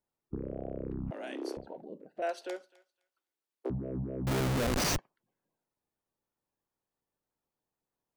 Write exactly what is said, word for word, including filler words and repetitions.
Alright, so let's go a little bit faster. Yes.